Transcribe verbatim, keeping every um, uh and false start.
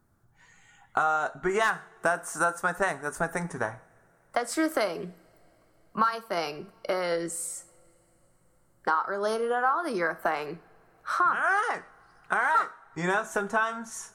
Uh, but yeah, that's that's my thing. That's my thing today. That's your thing. My thing is not related at all to your thing. Huh. All right. All right. Huh. You know, sometimes